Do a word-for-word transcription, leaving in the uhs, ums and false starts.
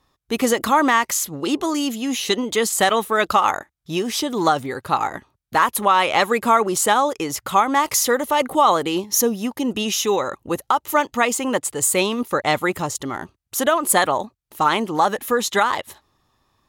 Because at CarMax, we believe you shouldn't just settle for a car. You should love your car. That's why every car we sell is CarMax certified quality, so you can be sure with upfront pricing that's the same for every customer. So don't settle. Find love at first drive.